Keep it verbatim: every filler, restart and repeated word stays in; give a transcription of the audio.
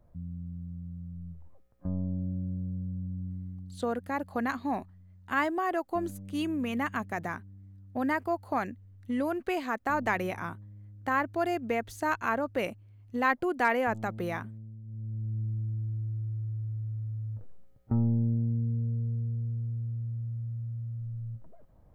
ᱥᱚᱨᱠᱟᱨ ᱠᱷᱚᱱᱟᱜ ᱦᱚᱸ ᱟᱭᱢᱟ ᱨᱚᱠᱚᱢ ᱥᱠᱤᱢ ᱢᱮᱱᱟᱜ ᱟᱠᱟᱫᱟ, ᱚᱱᱟ ᱠᱚ ᱠᱷᱚᱱ ᱞᱳᱱ ᱯᱮ ᱦᱟᱛᱟᱣ ᱫᱟᱲᱮᱭᱟᱜᱼᱟ, ᱛᱟᱨᱯᱚᱨᱮ ᱵᱮᱵᱥᱟ ᱟᱨᱚ ᱯᱮ ᱞᱟᱹᱴᱩ ᱫᱟᱲᱮᱭᱟᱛᱟᱯᱮᱭᱟ᱾